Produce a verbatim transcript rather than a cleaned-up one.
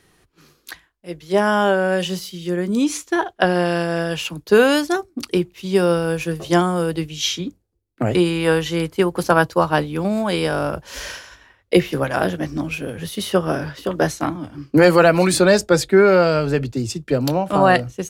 Eh bien, heu, je suis violoniste, heu, chanteuse et puis, heu, je viens, heu, de Vichy Oui. et heu, j'ai été au conservatoire à Lyon et heu et puis voilà, je maintenant je je suis sur, heu, sur le bassin, heu. Mais voilà, Montluçonnaise parce que, heu, vous habitez ici depuis un moment, enfin, Ouais, heu c'est